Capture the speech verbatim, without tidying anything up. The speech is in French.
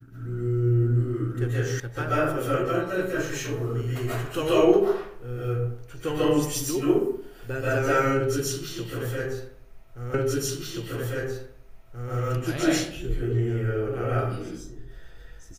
le, le cache, t'as pas, enfin, pas le cache-champ, mais tout en haut, euh, tout en haut du stylo, bah, bah, t'as un petit en fait, un petit en fait, un tout petit, voilà.